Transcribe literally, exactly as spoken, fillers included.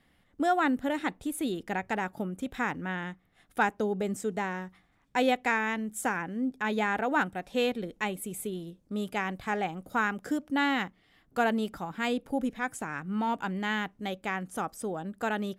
เมื่อวันพฤหัสที่สี่กรกฎาคมที่ผ่านมาฟาตูเบนซูดาอัยการศาลอาญาระหว่างประเทศหรือ ไอ ซี ซี มีการแถลงความคืบหน้ากรณีขอให้ผู้พิพากษามอบอำนาจในการสอบสวนกรณี